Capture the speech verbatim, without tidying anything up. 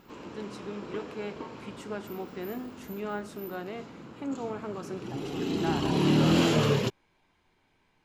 어쨌든 지금 이렇게 귀추가 주목되는 중요한 순간에 행동을 한 것은 당신이다.